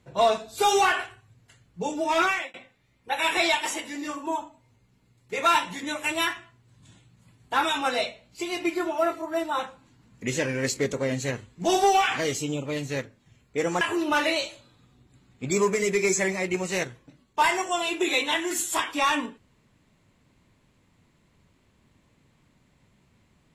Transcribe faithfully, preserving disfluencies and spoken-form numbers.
Oh, so what? Bubo ka nga eh. Nakakaya ka sa junior mo. Diba? Junior ka niya. Tama, mali. Sige, video mo. Walang problema. Hindi, sir. Respeto ko yan, sir. Bubo ka! Ay, senior ko yan, sir. Pero mali. Akong mali. Hindi mo binibigay sa ring I D mo, sir. Paano ko lang ibigay? Nandun sa sakyan.